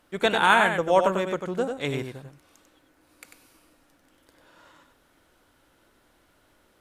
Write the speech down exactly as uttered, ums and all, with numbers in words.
you can add the water vapor to the air.